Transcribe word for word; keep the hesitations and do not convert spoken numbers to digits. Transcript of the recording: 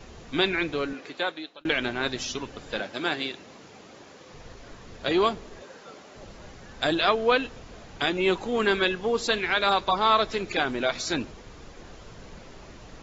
من عنده الكتاب يطلع لنا هذه الشروط الثلاثة ما هي؟ أيوة، الأول أن يكون ملبوسا على طهارة كاملة. أحسنت.